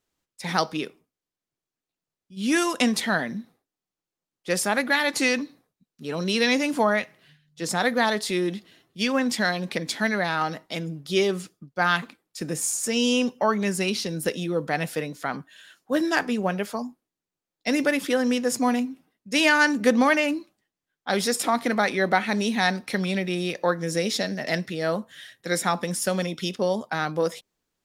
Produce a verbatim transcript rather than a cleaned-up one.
to help you. You, in turn, just out of gratitude, you don't need anything for it, just out of gratitude, you, in turn, can turn around and give back to the same organizations that you are benefiting from. Wouldn't that be wonderful? Anybody feeling me this morning? Dion, good morning. I was just talking about your Bahanihan community organization, an N P O, that is helping so many people, uh, both